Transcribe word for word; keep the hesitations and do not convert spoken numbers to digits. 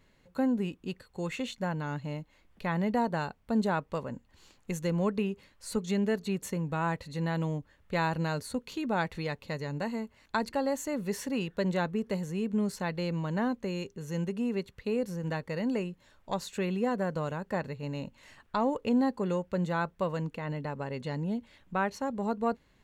ਰੋਕਣ ਦੀ ਇੱਕ ਕੋਸ਼ਿਸ਼ ਦਾ ਨਾਂ ਹੈ ਕੈਨੇਡਾ ਦਾ ਪੰਜਾਬ ਭਵਨ। ਇਸ ਦੇ ਮੋਢੀ ਸੁਖਜਿੰਦਰਜੀਤ ਸਿੰਘ ਬਾਠ, ਜਿਨ੍ਹਾਂ ਨੂੰ ਪਿਆਰ ਨਾਲ ਸੁੱਖੀ ਬਾਠ ਵੀ ਆਖਿਆ ਜਾਂਦਾ ਹੈ, ਅੱਜ ਕੱਲ੍ਹ ਐਸੇ ਵਿਸਰੀ ਪੰਜਾਬੀ ਤਹਿਜ਼ੀਬ ਨੂੰ ਸਾਡੇ ਮਨਾਂ ਅਤੇ ਜ਼ਿੰਦਗੀ ਵਿੱਚ ਫੇਰ ਜ਼ਿੰਦਾ ਕਰਨ ਲਈ ਆਸਟ੍ਰੇਲੀਆ ਦਾ ਦੌਰਾ ਕਰ ਰਹੇ ਨੇ। ਆਓ ਇਹਨਾਂ ਕੋਲੋਂ ਪੰਜਾਬ ਭਵਨ ਕੈਨੇਡਾ ਬਾਰੇ ਜਾਣੀਏ। ਬਾਠ ਸਾਹਿਬ, ਬਹੁਤ ਬਹੁਤ